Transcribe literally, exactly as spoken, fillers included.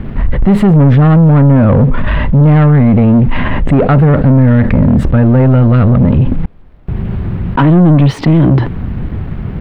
This is Jean Morneau narrating The Other Americans by Leila Lelami. I don't understand.